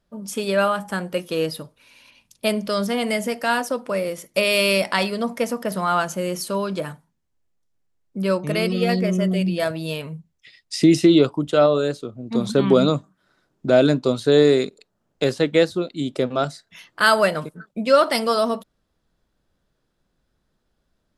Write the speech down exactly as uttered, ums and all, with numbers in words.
Sí, lleva bastante queso. Entonces, en ese caso, pues eh, hay unos quesos que son a base de soya. Yo creería que ese te Mm, iría bien. sí, sí, yo he escuchado de eso. Entonces, Ujú. bueno, dale entonces ese queso y qué más. Ah, bueno, yo tengo dos opciones.